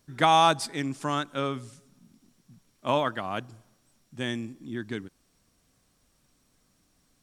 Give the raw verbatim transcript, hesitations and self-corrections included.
gods in front of oh, our God, then you're good with it.